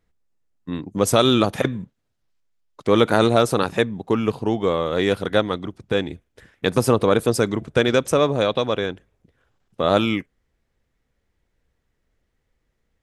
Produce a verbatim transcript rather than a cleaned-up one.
مم. بس هل هتحب، كنت اقول لك هل مثلا هتحب كل خروجه هي خارجه مع الجروب التاني؟ يعني انت مثلا لو عرفت مثلا الجروب التاني ده بسببها يعتبر يعني، فهل